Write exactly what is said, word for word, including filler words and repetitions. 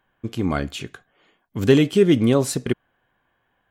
мальчик. Вдалеке виднелся